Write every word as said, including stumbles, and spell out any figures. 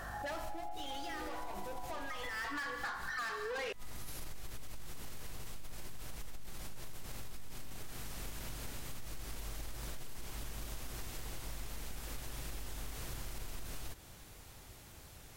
แล้วทุกอิริยาบถของทุกคนในร้านมันสำคัญเลย